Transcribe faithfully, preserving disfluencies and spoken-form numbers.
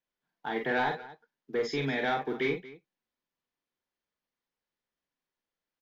Iterac, Bessie Mera Putti,